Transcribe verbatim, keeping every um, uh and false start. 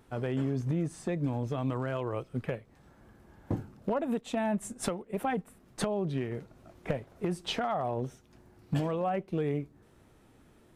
Uh, they use these signals on the railroad. Okay. What are the chances? So if I told you, okay, is Charles more likely